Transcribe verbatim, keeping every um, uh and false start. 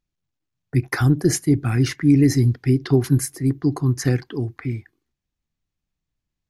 Bekannteste Beispiele sind Beethovens Tripelkonzert op.